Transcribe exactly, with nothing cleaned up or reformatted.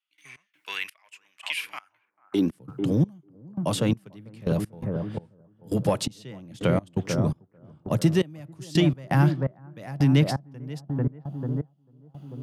Både inden for autonom skibsfart, inden for droner, og så inden for det, vi kalder for robotisering af større strukturer. Og det der med at kunne se, hvad er, hvad er det næste, den næste, den næste, den næste